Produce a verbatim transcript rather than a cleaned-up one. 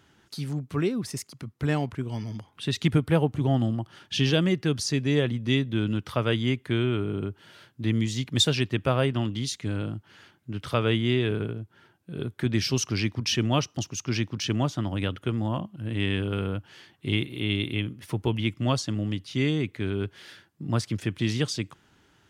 qui vous plaît ou c'est ce qui peut plaire au plus grand nombre ? C'est ce qui peut plaire au plus grand nombre. J'ai jamais été obsédé à l'idée de ne travailler que euh, des musiques, mais ça j'étais pareil dans le disque, euh, de travailler euh, euh, que des choses que j'écoute chez moi. Je pense que ce que j'écoute chez moi, ça ne regarde que moi. Et il euh, et, et, et faut pas oublier que moi, c'est mon métier et que moi, ce qui me fait plaisir, c'est que